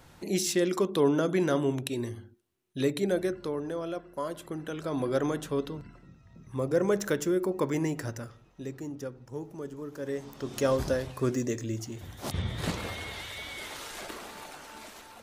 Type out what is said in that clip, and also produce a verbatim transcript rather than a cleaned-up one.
इस शेल को तोड़ना भी नामुमकिन है, लेकिन अगर तोड़ने वाला पाँच कुंटल का मगरमच्छ हो तो। मगरमच्छ कछुए को कभी नहीं खाता, लेकिन जब भूख मजबूर करे तो क्या होता है खुद ही देख लीजिए।